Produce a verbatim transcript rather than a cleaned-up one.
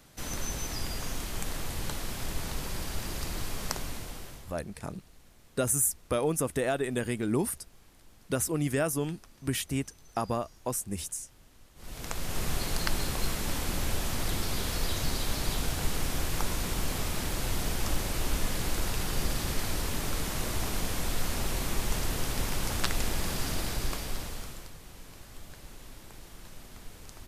reiten kann. Das ist bei uns auf der Erde in der Regel Luft. Das Universum besteht aber aus nichts.